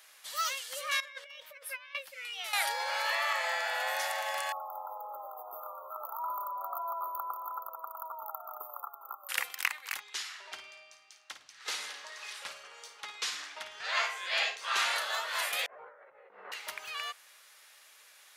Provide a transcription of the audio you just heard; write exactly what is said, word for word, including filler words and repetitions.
Wait, we have a big surprise for you!